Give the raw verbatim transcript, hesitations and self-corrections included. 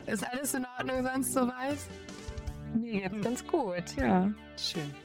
Ist alles in Ordnung sonst soweit? Mir geht's ganz gut, ja. Schön.